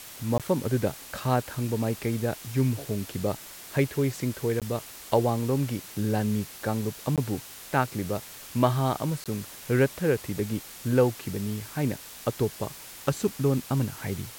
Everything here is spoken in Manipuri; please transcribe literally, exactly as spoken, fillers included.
ꯃꯐꯝ ꯑꯗꯨꯗ ꯈꯥ ꯊꯪꯕ ꯃꯥꯏꯀꯩꯗ ꯌꯨꯝ ꯍꯣꯡꯈꯤꯕ ꯍꯩꯊꯣꯏ ꯁꯤꯡꯊꯣꯏꯔꯕ ꯑꯋꯥꯡꯂꯣꯝꯒꯤ ꯂꯥꯟꯃꯤ ꯀꯥꯡꯂꯨꯞ ꯑꯃꯕꯨ ꯇꯥꯛꯂꯤꯕ ꯃꯍꯥ ꯑꯃꯁꯨꯡ ꯔꯥꯊꯥꯔꯊꯤꯗꯒꯤ ꯂꯧꯈꯤꯕꯅꯤ ꯍꯥꯏꯅ ꯑꯇꯣꯞꯄ ꯑꯁꯨꯞꯂꯣꯟ ꯑꯃꯅ ꯍꯥꯏꯔꯤ꯫